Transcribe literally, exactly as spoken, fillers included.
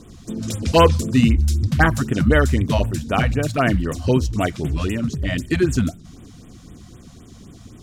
of the African American Golfers Digest. I am your host, Michael Williams, and it is an